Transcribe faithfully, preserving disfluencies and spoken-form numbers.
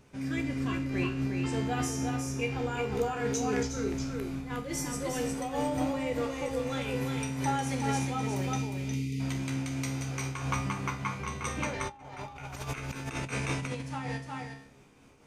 kind of concrete, so thus, thus it allowed water to intrude. Now this now is this going is all the way the whole length, causing this bubbling.